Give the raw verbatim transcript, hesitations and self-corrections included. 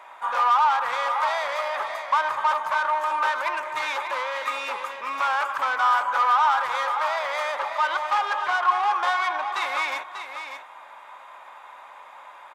द्वारे पे पल पल करूं मैं विनती तेरी, मैं खड़ा द्वारे पे पल पल करूं मैं विनती।